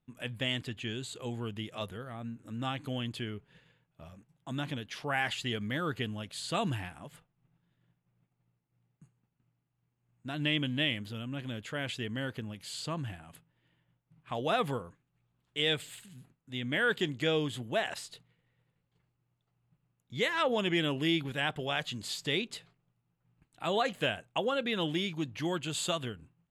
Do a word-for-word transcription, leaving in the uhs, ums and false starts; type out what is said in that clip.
advantages over the other. I'm, I'm not going to um, I'm not going to trash the American like some have. Not naming names, and I'm not going to trash the American like some have. However, if the American goes west, yeah, I want to be in a league with Appalachian State. I like that. I want to be in a league with Georgia Southern.